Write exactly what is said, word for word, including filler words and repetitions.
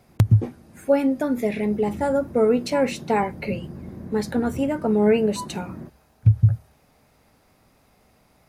Fue entonces reemplazado por Richard Starkey, más conocido como Ringo Starr.